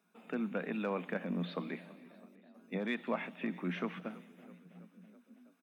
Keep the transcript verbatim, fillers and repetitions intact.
طلبة إلا والكاهن يصليها. يا ريت واحد فيكم يشوفها